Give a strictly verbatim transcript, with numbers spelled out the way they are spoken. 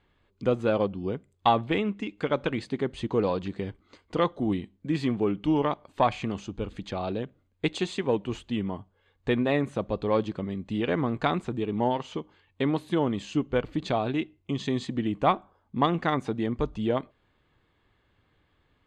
da zero a due, ha venti caratteristiche psicologiche, tra cui disinvoltura, fascino superficiale, eccessiva autostima, tendenza patologica a mentire, mancanza di rimorso, emozioni superficiali, insensibilità, mancanza di empatia,